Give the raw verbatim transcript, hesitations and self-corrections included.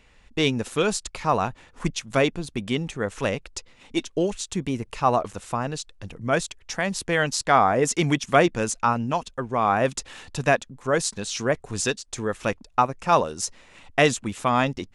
Being the first colour which vapours begin to reflect, it ought to be the colour of the finest and most transparent skies in which vapours are not arrived to that grossness requisite to reflect other colours, as we find it